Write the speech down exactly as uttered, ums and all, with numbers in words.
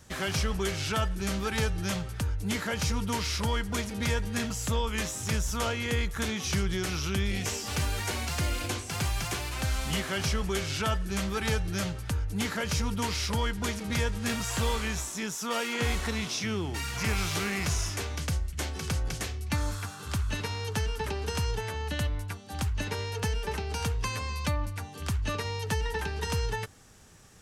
Не хочу быть жадным, вредным, не хочу душой быть бедным, совести своей кричу: держись. Не хочу быть жадным, вредным, не хочу душой быть бедным, совести своей кричу: держись.